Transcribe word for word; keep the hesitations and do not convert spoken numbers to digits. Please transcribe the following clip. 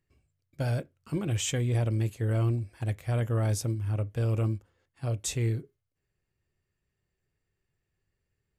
But I'm going to show you how to make your own, how to categorize them, how to build them, how to